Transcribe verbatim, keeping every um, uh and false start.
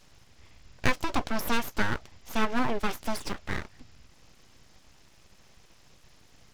After the process stopped, several investors dropped out.